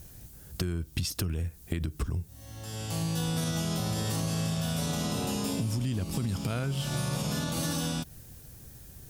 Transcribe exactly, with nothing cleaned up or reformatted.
de pistolets et de plomb. On vous lit la première page.